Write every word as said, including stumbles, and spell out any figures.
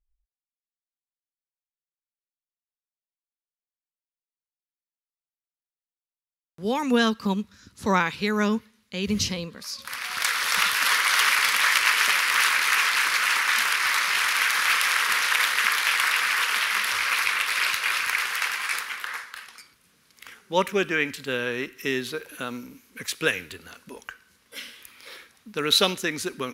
Warm welcome for our hero, Aiden Chambers. What we're doing today is um, explained in that book. There are some things that won't